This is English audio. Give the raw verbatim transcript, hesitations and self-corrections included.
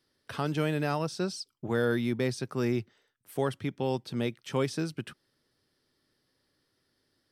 conjoint analysis where you basically force people to make choices between